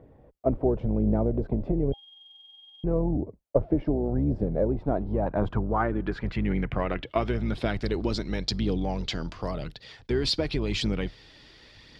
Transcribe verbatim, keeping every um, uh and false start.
Unfortunately, now they're discontinuing. No official reason, at least not yet, as to why they're discontinuing the product, other than the fact that it wasn't meant to be a long-term product. There is speculation that I...